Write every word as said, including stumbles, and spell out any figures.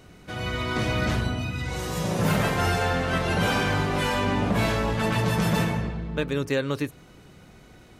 Benvenuti al notiziario.